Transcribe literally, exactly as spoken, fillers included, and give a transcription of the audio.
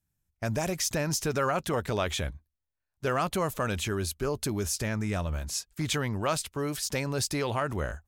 And that extends to their outdoor collection. Their outdoor furniture is built to withstand the elements, featuring rust-proof stainless steel hardware,